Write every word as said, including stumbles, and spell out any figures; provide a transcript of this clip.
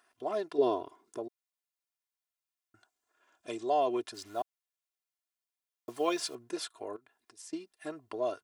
Blind law, the a law which is not the voice of discord, deceit, and blood.